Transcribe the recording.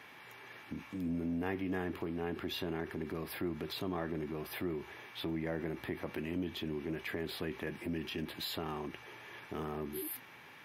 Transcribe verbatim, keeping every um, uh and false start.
ninety-nine point nine percent aren't going to go through, but some are going to go through. So we are going to pick up an image, and we're going to translate that image into sound. Um,